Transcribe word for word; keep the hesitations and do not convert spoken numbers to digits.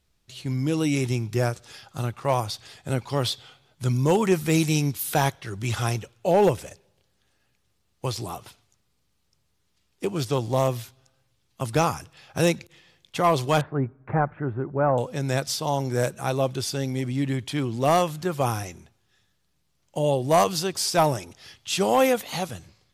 humiliating death on a cross. And of course, the motivating factor behind all of it was love. It was the love of God. I think Charles Wesley captures it well in that song that I love to sing, maybe you do too. Love divine, all loves excelling, joy of heaven,